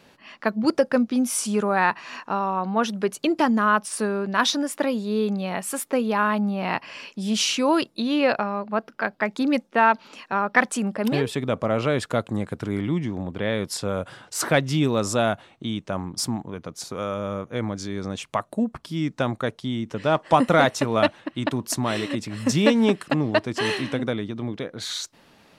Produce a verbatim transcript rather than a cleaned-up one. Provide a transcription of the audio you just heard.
как будто компенсируя, а, может быть, интонацию, наше настроение, состояние, еще и а, вот как- какими-то а, картинками. Я всегда поражаюсь, как некоторые люди умудряются сходила за и там см- этот э, эмодзи, значит, покупки там какие-то, да, потратила и тут смайлик этих денег, ну вот эти вот и так далее. Я думаю,